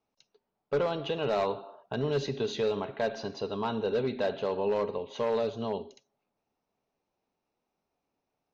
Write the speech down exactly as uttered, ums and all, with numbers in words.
Però en general, en una situació de mercat sense demanda d'habitatge el valor del sòl és nul.